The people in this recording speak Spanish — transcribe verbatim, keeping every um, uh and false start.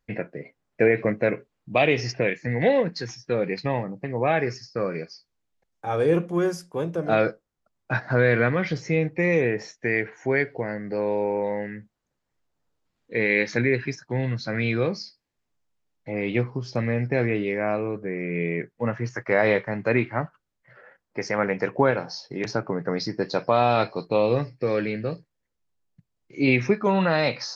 Siéntate, te voy a contar varias historias. Tengo muchas historias. No, no tengo varias historias. A ver, pues, cuéntame. A, a ver, la más reciente, este, fue cuando eh, salí de fiesta con unos amigos. Eh, yo justamente había llegado de una fiesta que hay acá en Tarija, que se llama La Intercuerdas. Y yo estaba con mi camiseta de chapaco, todo, todo lindo. Y fui con una ex.